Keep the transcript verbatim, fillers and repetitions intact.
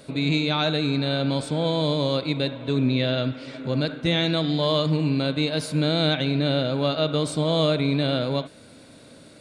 به علينا مصائب الدنيا ومتعنا اللهم بأسماعنا وأبصارنا و